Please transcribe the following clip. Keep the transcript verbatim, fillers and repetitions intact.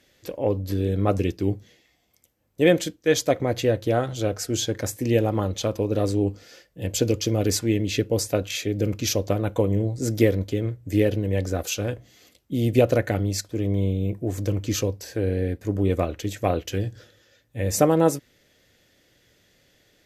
od Madrytu. Nie wiem, czy też tak macie jak ja, że jak słyszę Castilla-La Mancha, to od razu przed oczyma rysuje mi się postać Don Quixota na koniu z giernkiem, wiernym jak zawsze, i wiatrakami, z którymi ów Don Quixot próbuje walczyć, walczy. Sama nazwa